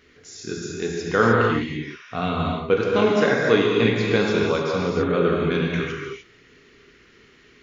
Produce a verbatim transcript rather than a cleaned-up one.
It's it's, it's darn cute, um, but it's not exactly inexpensive like some of their other miniatures.